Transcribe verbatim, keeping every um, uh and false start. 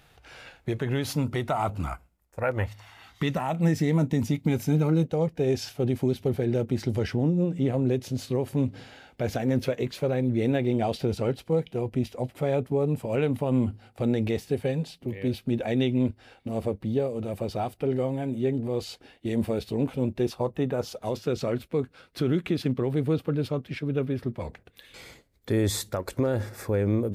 Wir begrüßen Peter Adner. Freut mich. Peter Adner ist jemand, den sieht man jetzt nicht alle Tag, der ist vor die Fußballfelder ein bisschen verschwunden. Ich habe ihn letztens getroffen bei seinen zwei Ex-Vereinen Vienna gegen Austria Salzburg. Da bist abgefeiert worden, vor allem von, von den Gästefans. Du ja. bist mit einigen noch auf ein Bier oder auf ein Safterl gegangen, irgendwas jedenfalls getrunken. Und das hat dich, dass Austria Salzburg zurück ist im Profifußball, das hat dich schon wieder ein bisschen gepackt. Das taugt mir, vor allem